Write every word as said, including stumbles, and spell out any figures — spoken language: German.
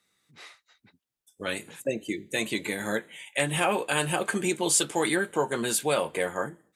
Right. Thank you. Thank you, Gerhard. And how and how can people support your program as well, Gerhard?